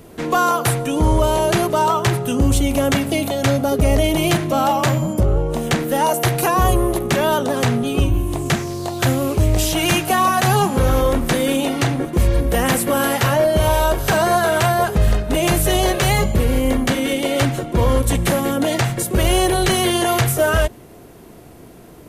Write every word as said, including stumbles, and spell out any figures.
Boss do what a boss do. She got me thinking about getting involved. That's the kind of girl I need. Oh, she got her own thing. That's why I love her. Miss Independent. Won't you come and spend a little time?